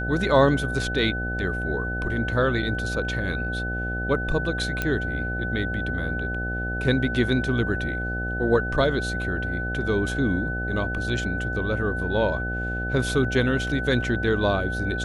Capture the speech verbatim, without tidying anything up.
Were the arms of the state, therefore, put entirely into such hands, what public security, it may be demanded, can be given to liberty, or what private security to those who, in opposition to the letter of the law, have so generously ventured their lives in its